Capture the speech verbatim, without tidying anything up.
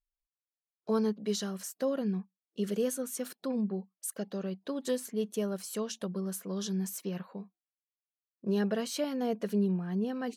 Он отбежал в сторону и врезался в тумбу, с которой тут же слетело все, что было сложено сверху. Не обращая на это внимания, мальчишка